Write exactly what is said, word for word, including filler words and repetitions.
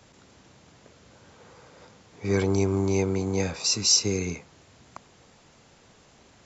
верни мне меня все серии